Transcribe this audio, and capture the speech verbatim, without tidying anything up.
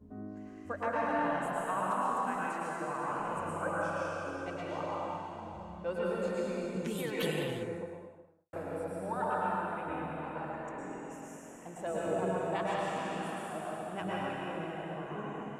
For everyone, the optimal time to apply is March and July. Those are the two periods where there's more opportunity for activities. And so we have the best chance of networking